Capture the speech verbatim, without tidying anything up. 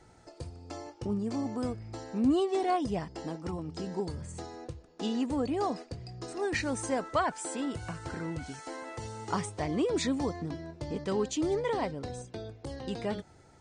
У него был невероятно громкий голос, и его рев слышался по всей округе. Остальным животным это очень не нравилось. И когда